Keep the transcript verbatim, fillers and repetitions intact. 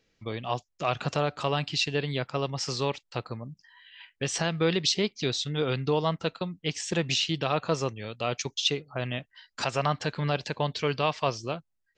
Bu oyun alt, arka taraf kalan kişilerin yakalaması zor takımın. Ve sen böyle bir şey ekliyorsun ve önde olan takım ekstra bir şey daha kazanıyor. Daha çok şey hani kazanan takımın harita kontrolü daha fazla.